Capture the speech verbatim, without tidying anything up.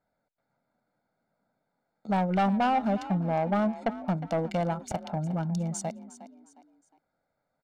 流浪貓喺銅鑼灣福群道嘅垃圾桶搵野食